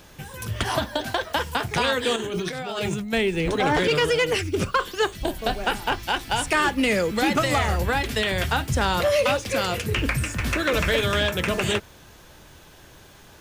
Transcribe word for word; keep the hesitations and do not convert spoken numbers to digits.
Claire done with this Girl morning. Is amazing. We're gonna because he didn't have any positive. Scott knew. Right Keep there. Low. Right there. Up top. Up top. We're going to pay the rent in a couple minutes.